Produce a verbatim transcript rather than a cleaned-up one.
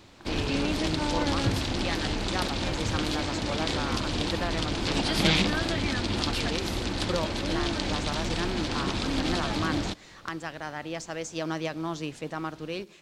forma i analitzava precisament les escoles de... Aquí entrarem en la majoria, però les dades eren alarmants. Ens agradaria saber si hi ha una diagnosi feta a Martorell